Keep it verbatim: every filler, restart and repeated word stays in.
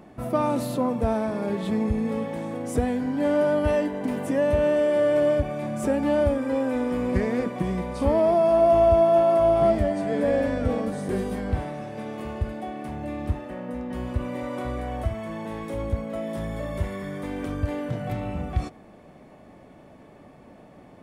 Fais sondage, Seigneur, aie pitié, Seigneur, aie pitié, oh, pitié, oh Seigneur.